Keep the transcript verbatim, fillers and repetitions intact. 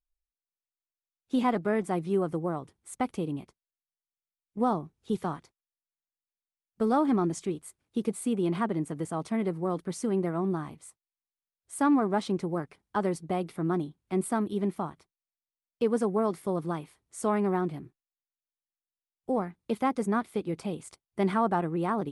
He had a bird's-eye view of the world, spectating it. Whoa, he thought. Below him on the streets, he could see the inhabitants of this alternative world pursuing their own lives. Some were rushing to work, others begged for money, and some even fought. It was a world full of life, soaring around him. Or, if that does not fit your taste, then how about a reality